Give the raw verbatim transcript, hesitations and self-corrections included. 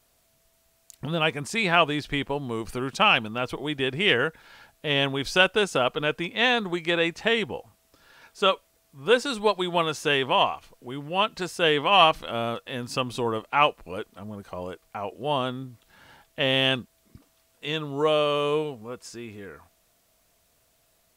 And then I can see how these people move through time, and that's what we did here. And we've set this up, and at the end we get a table. So this is what we want to save off. We want to save off uh, in some sort of output. I'm going to call it out one. And in row, let's see here.